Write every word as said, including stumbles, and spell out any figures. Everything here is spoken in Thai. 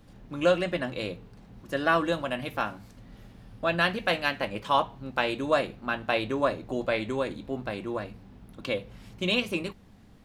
มึงเลิกเล่นเป็นนางเอกกูจะเล่าเรื่องวันนั้นให้ฟังวันนั้นที่ไปงานแต่งไอ้ท็อปมึงไปด้วยมันไปด้วยกูไปด้วยอีปุ้มไปด้วยโอเคทีนี้สิ่งที่